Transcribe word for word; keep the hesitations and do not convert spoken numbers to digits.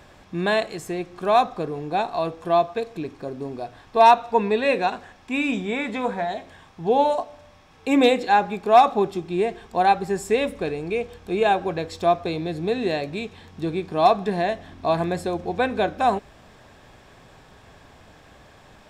मैं इसे क्रॉप करूँगा और क्रॉप पे क्लिक कर दूँगा तो आपको मिलेगा कि ये जो है वो इमेज आपकी क्रॉप हो चुकी है और आप इसे सेव करेंगे तो ये आपको डेस्कटॉप पे इमेज मिल जाएगी जो कि क्रॉप्ड है। और मैं इसे ओपन करता हूँ